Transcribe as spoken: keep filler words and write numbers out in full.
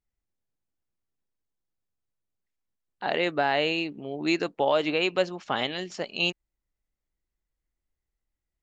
अरे भाई मूवी तो पहुंच गई, बस वो फाइनल सीन।